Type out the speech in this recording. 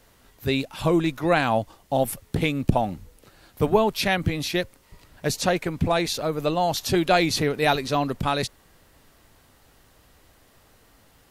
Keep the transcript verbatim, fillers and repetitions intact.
the holy grail of ping pong. The World Championship has taken place over the last two days here at the Alexandra Palace.